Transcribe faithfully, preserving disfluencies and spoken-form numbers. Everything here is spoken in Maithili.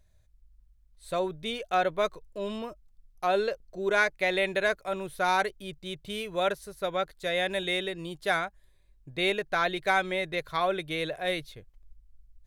सउदी अरबक उम्म अल कुरा कैलेण्डरक अनुसार ई तिथि वर्षसभक चयन लेल नीचाँ देल तालिकामे देखाओल गेल अछि।